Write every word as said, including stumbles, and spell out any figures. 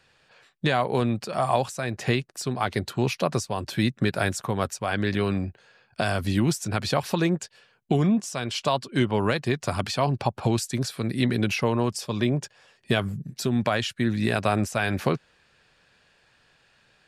Ja, und äh, auch sein Take zum Agenturstart, das war ein Tweet mit eins Komma zwei Millionen äh, Views, den habe ich auch verlinkt. Und sein Start über Reddit, da habe ich auch ein paar Postings von ihm in den Shownotes verlinkt. Ja, zum Beispiel, wie er dann seinen Voll